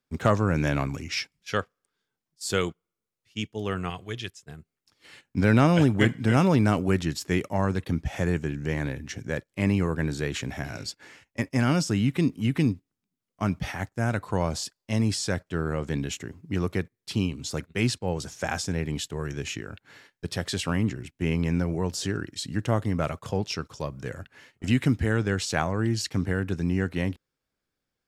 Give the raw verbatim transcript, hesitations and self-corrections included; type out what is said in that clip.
uncover and then unleash. Sure. So people are not widgets then. They're not only they're not only not widgets, they are the competitive advantage that any organization has. And, and honestly, you can you can unpack that across any sector of industry. You look at teams like baseball was a fascinating story this year. The Texas Rangers being in the World Series. You're talking about a culture club there. If you compare their salaries compared to the New York Yankees,